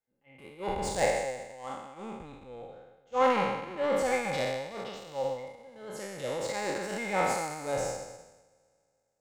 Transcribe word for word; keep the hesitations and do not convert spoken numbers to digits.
and get your perspective on new people joining the military in general, not just involvement in the military in general. Because I do have some U S